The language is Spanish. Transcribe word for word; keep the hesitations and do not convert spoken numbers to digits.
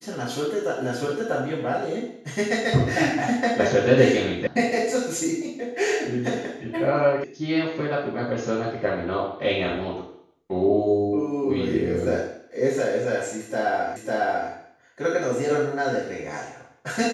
La suerte, la suerte también vale, ¿eh? La suerte de quien lo intenta. Eso sí. Ah, ¿quién fue la primera persona que caminó en el mundo? Uy, Uy, Dios. esa, esa, esa sí está, está. Creo que nos dieron una de regalo.